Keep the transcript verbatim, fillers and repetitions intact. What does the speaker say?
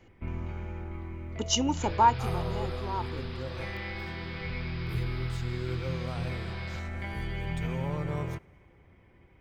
Почему собаки воняют лапой?